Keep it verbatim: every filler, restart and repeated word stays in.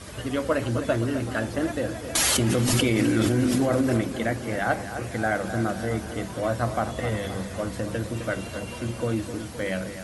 Yo, por ejemplo, también en el call center siento que no es un lugar donde me quiera quedar, porque la verdad se me hace que toda esa parte de los call centers es súper tóxico y súper